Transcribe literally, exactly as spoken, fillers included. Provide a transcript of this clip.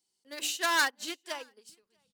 Le chat jeta, il est souris.